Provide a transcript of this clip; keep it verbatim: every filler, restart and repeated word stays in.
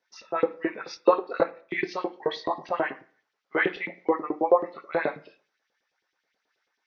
Said with a stood and Giza for some time, waiting for the war to end.